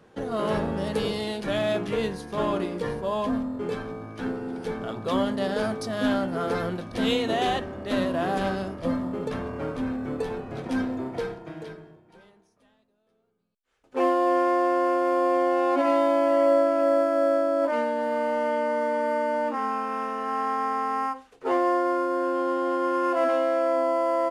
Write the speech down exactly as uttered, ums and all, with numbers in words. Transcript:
How many Baptist forty-four? I'm going downtown on to pay that debt I owe.